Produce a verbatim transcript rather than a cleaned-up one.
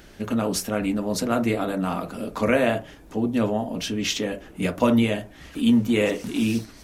tylko na Australię i Nową Zelandię, ale na Koreę Południową, oczywiście Japonię, Indię i